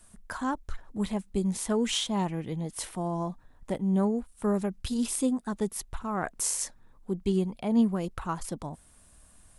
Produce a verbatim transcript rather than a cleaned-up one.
cup would have been so shattered in its fall that no further piecing of its parts would be in any way possible.